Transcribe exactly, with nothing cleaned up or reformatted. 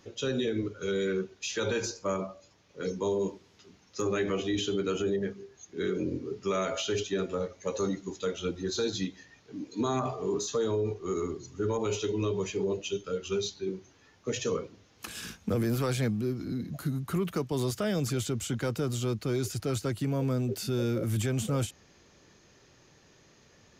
Znaczeniem świadectwa, bo to najważniejsze wydarzenie dla chrześcijan, dla katolików, także diecezji, ma swoją wymowę szczególną, bo się łączy także z tym kościołem. No więc właśnie, krótko pozostając jeszcze przy katedrze, to jest też taki moment wdzięczności